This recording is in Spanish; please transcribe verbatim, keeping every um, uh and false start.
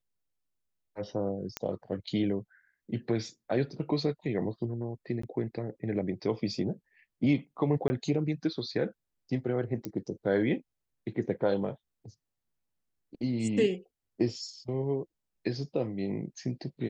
casa, estar tranquilo. Y pues hay otra cosa que digamos que uno no tiene en cuenta en el ambiente de oficina y como en cualquier ambiente social, siempre va a haber gente que te cae bien y que te cae mal. Y Sí, eso, eso también siento que